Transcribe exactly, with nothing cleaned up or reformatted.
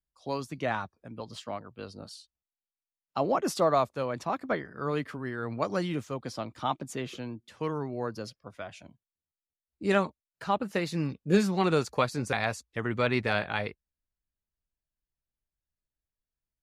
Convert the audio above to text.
close the gap, and build a stronger business. I want to start off, though, and talk about your early career and what led you to focus on compensation, total rewards as a profession. You know, compensation, this is one of those questions I ask everybody that I